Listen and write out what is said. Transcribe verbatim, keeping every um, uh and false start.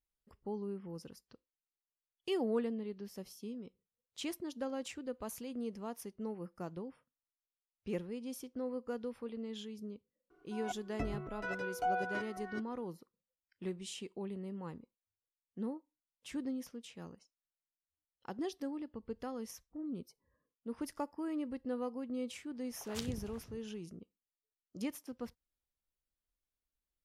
к полу и возрасту. И Оля наряду со всеми честно ждала чуда последние двадцать новых годов. Первые десять новых годов Олиной жизни ее ожидания оправдывались благодаря Деду Морозу, любящей Олиной маме. Но чуда не случалось. Однажды Оля попыталась вспомнить, ну, хоть какое-нибудь новогоднее чудо из своей взрослой жизни. Детство повторялось.